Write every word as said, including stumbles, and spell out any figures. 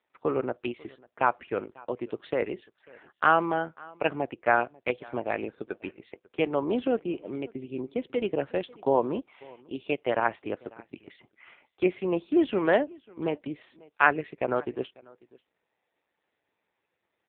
εύκολο να πείσεις κάποιον ότι το ξέρεις, άμα πραγματικά έχεις μεγάλη αυτοπεποίθηση. Και νομίζω ότι με τις γενικές περιγραφές του Κόμι είχε τεράστια αυτοπεποίθηση. Και συνεχίζουμε με τις άλλες ικανότητες